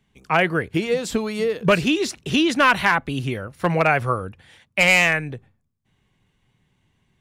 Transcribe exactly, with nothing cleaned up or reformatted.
I agree. He is who he is. But he's he's not happy here, from what I've heard. And